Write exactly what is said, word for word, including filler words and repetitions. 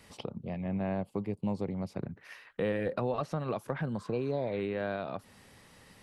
اصلا يعني انا في وجهة نظري مثلا، آه، هو اصلا الافراح المصريه هي